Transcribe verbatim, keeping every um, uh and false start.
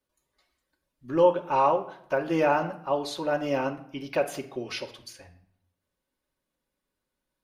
Blog hau taldean auzolanean elikatzeko sortu zen.